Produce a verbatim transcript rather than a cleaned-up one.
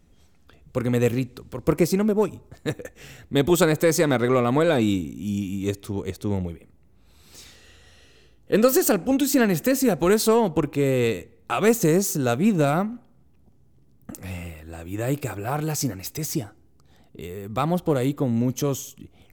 Porque me derrito, porque si no me voy. Me puso anestesia, me arregló la muela y, y, y estuvo, estuvo muy bien. Entonces, al punto y sin anestesia, por eso, porque a veces la vida, eh, la vida hay que hablarla sin anestesia. Eh, vamos por ahí con muchos